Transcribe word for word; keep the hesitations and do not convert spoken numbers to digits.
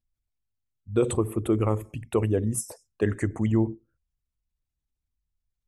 D'autres photographes pictorialistes, tels que Pouillot.